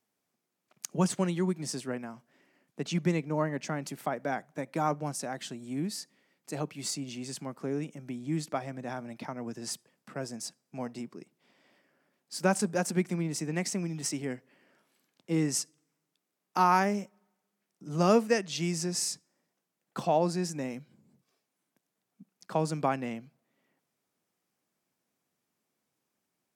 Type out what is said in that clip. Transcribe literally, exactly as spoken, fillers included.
What's one of your weaknesses right now that you've been ignoring or trying to fight back that God wants to actually use to help you see Jesus more clearly and be used by him and to have an encounter with his presence more deeply? So that's a, that's a big thing we need to see. The next thing we need to see here is I love that Jesus calls his name, calls him by name.